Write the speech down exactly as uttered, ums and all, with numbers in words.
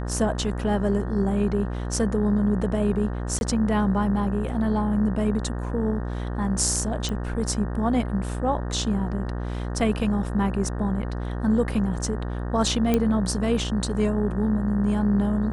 "Such a clever little lady," said the woman with the baby, sitting down by Maggie and allowing the baby to crawl. "And such a pretty bonnet and frock," she added, taking off Maggie's bonnet and looking at it while she made an observation to the old woman in the unknown